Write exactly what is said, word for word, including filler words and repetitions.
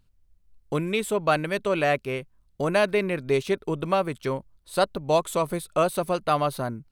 ਉੱਨੀ ਸੌ ਬਨਵੇਂ ਤੋਂ ਲੈ ਕੇ ਉਨ੍ਹਾਂ ਦੇ ਨਿਰਦੇਸ਼ਿਤ ਉੱਦਮਾਂ ਵਿੱਚੋਂ ਸੱਤ ਬਾਕਸ ਆਫਿਸ ਅਸਫਲਤਾਵਾਂ ਸਨ।